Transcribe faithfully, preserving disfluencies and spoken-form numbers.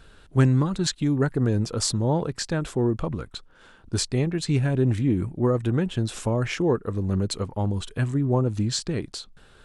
When Montesquieu recommends a small extent for republics, the standards he had in view were of dimensions far short of the limits of almost every one of these states.